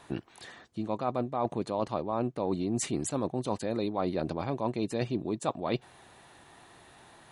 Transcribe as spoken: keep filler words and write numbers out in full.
嗯演講嘉賓包括咗台灣導演前新聞工作者李惠仁同埋香港記者協會執委。